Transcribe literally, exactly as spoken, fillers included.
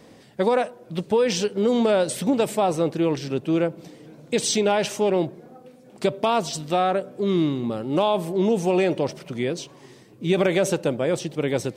Agora, depois, numa segunda fase da anterior legislatura, estes sinais foram capazes de dar uma nova, um novo alento aos portugueses e a Bragança também, ao Distrito de Bragança